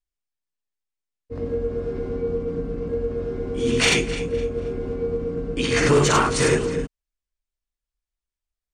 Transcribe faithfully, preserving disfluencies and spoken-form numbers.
行け。行くのじゃゼロ。